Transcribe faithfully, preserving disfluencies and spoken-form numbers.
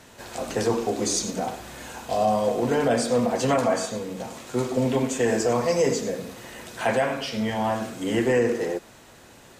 계속 보고 있습니다. 어, 오늘 말씀은 마지막 말씀입니다. 그 공동체에서 행해지는 가장 중요한 예배에 대해